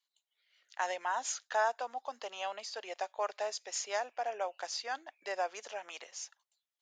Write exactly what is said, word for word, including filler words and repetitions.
Además, cada tomo contenía una historieta corta especial para la ocasión de David Ramírez.